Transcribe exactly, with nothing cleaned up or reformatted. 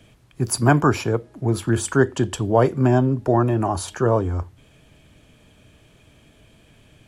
Its membership was restricted to white men born in Australia.